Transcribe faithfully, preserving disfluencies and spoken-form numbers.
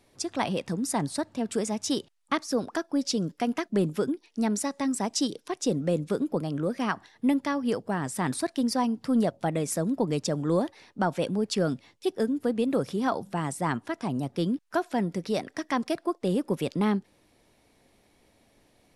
chiết lại hệ thống sản xuất theo chuỗi giá trị, áp dụng các quy trình canh tác bền vững nhằm gia tăng giá trị, phát triển bền vững của ngành lúa gạo, nâng cao hiệu quả sản xuất kinh doanh, thu nhập và đời sống của người trồng lúa, bảo vệ môi trường, thích ứng với biến đổi khí hậu và giảm phát thải nhà kính, góp phần thực hiện các cam kết quốc tế của Việt Nam.